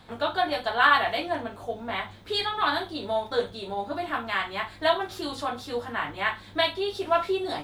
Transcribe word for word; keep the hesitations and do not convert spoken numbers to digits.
มันก็กระเรียงกระลาดอะได้เงินมันคุ้มไหมพี่ต้องนอนตั้งกี่โมงตื่นกี่โมงเพื่อไปทำงานเนี้ยแล้วมันคิวชนคิวขนาดเนี้ยแม็กกี้คิดว่าพี่เหนื่อย